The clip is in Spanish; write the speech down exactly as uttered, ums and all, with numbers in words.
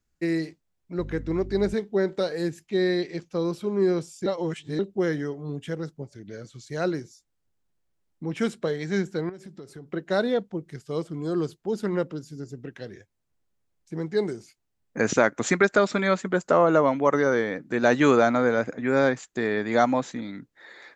Eh, lo que tú no tienes en cuenta es que Estados Unidos se oye el cuello muchas responsabilidades sociales. Muchos países están en una situación precaria porque Estados Unidos los puso en una situación precaria. ¿Sí me entiendes? Exacto. Siempre Estados Unidos siempre ha estado a la vanguardia de, de la ayuda, ¿no? De la ayuda, este, digamos, sin,